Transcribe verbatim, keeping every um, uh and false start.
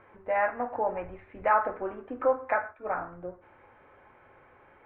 interno come diffidato politico catturando.